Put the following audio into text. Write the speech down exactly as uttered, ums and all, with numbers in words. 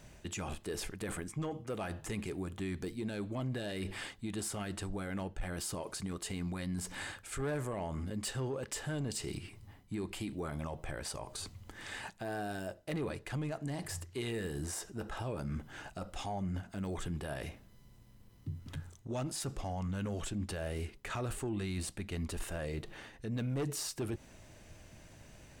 the job does for a difference. Not that I think it would do, but you know, one day you decide to wear an odd pair of socks and your team wins. Forever on, until eternity, you'll keep wearing an odd pair of socks. Uh, anyway, coming up next is the poem Upon an Autumn Day. Once upon an autumn day, colourful leaves begin to fade. In the midst of a